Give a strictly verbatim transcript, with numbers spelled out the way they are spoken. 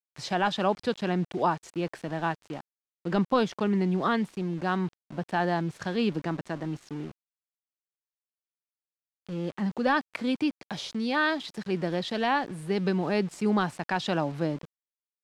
השאלה של האופציות שלהם תואץ, תהיה אקסלרציה. וגם פה יש כל מיני ניואנסים, גם בצד המסחרי וגם בצד המיסוי. הנקודה הקריטית השנייה שצריך להידרש אליה, זה במועד סיום העסקה של העובד.